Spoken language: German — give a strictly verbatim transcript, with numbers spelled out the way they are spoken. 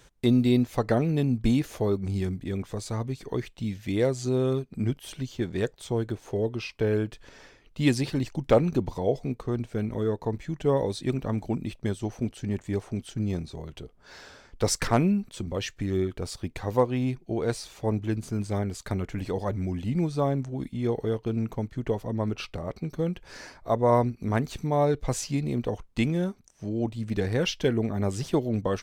In den vergangenen B-Folgen hier im Irgendwas habe ich euch diverse nützliche Werkzeuge vorgestellt, die ihr sicherlich gut dann gebrauchen könnt, wenn euer Computer aus irgendeinem Grund nicht mehr so funktioniert, wie er funktionieren sollte. Das kann zum Beispiel das Recovery O S von Blinzeln sein. Das kann natürlich auch ein Molino sein, wo ihr euren Computer auf einmal mit starten könnt. Aber manchmal passieren eben auch Dinge, wo die Wiederherstellung einer Sicherung beispielsweise